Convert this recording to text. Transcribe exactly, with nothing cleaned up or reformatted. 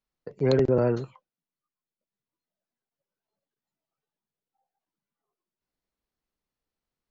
ஏடுகளால்